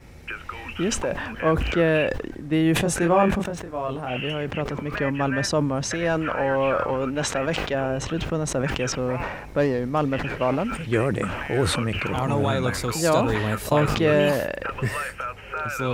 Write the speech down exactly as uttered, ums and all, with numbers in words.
Just det. Och eh, det är ju festival på festival här. Vi har ju pratat mycket om Malmö sommarscen och, och nästa vecka, slut på nästa vecka så börjar ju Malmöfestivalen. Gör det. Åh, så mycket. I don't know why it looks so steady when it flies. Och eh,